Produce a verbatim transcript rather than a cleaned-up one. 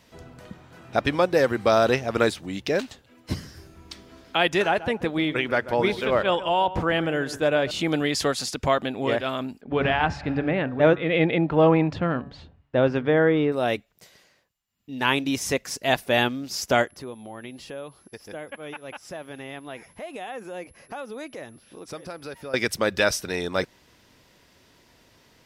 Happy Monday, everybody. Have a nice weekend. I did. I think that we, back we fulfill all parameters that a human resources department would yeah. um, would ask and demand was, in, in, in glowing terms. That was a very, like, ninety-six F M start to a morning show. Start by, like, seven a.m. Like, hey, guys, like, how was the weekend? Sometimes great. I feel like it's my destiny. And, like,